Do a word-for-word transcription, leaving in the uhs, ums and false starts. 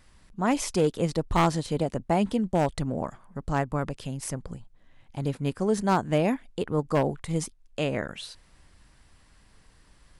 "My stake is deposited at the bank in Baltimore," replied Barbicane simply, "and if Nicholl is not there, it will go to his heirs."